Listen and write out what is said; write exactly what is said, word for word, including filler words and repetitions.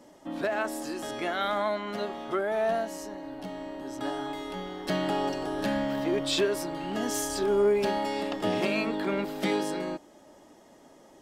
Past is gone, the present is now. Future's a mystery, ain't confusing.